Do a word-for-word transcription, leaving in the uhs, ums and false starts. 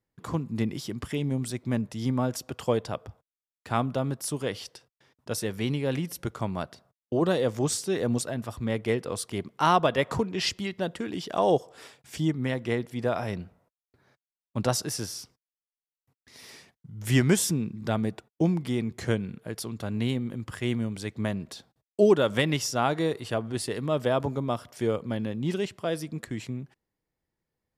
Kunden, den ich im Premium-Segment jemals betreut habe, kam damit zurecht, dass er weniger Leads bekommen hat. Oder er wusste, er muss einfach mehr Geld ausgeben. Aber der Kunde spielt natürlich auch viel mehr Geld wieder ein. Und das ist es. Wir müssen damit umgehen können als Unternehmen im Premium-Segment. Oder wenn ich sage, ich habe bisher immer Werbung gemacht für meine niedrigpreisigen Küchen,